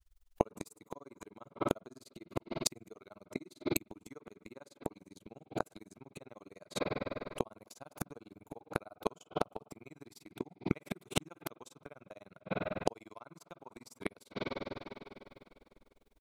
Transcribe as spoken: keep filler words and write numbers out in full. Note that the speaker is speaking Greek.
Πολιτιστικό Ίδρυμα Τραπέζης Κύπρου. Συνδιοργανωτής Υπουργείο Παιδείας, Πολιτισμού, Αθλητισμού και Νεολαίας. Το ανεξάρτητο ελληνικό κράτος από την ίδρυσή του μέχρι το χίλια οκτακόσια τριάντα ένα. Ο Ιωάννης Καποδίστριας.